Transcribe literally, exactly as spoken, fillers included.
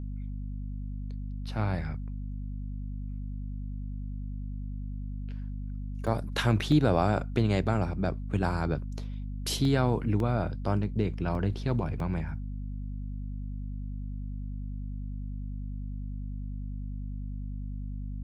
ใช่ครับก็ทางพี่แบบว่าเป็นยังไงบ้างเหรอครับแบบเวลาแบบเที่ยวหรือว่าตอนเด็กๆเราได้เที่ยวบ่อยบ้างไหมครับ